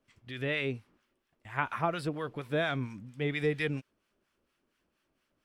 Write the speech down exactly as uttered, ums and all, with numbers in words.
do they, how, how does it work with them? Maybe they didn't